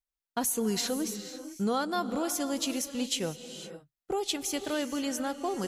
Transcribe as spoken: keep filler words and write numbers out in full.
Ослышалась, но она бросила через плечо. Впрочем, все трое были знакомы,